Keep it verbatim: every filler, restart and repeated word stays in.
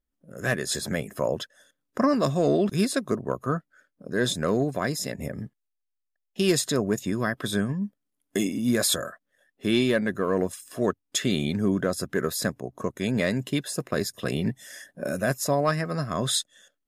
That is his main fault, but on the whole he's a good worker. There's no vice in him." "He is still with you, I presume?" "Yes, sir. He and a girl of fourteen who does a bit of simple cooking and keeps the place clean. That's all I have in the house.